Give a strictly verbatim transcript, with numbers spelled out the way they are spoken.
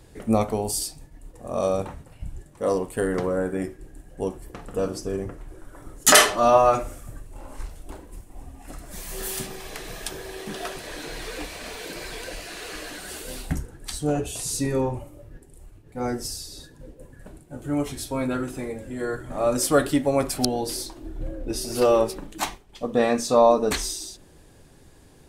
Knuckles uh, got a little carried away. They look devastating. Uh, switch, seal, guides. I pretty much explained everything in here. Uh, this is where I keep all my tools. This is a, a bandsaw that's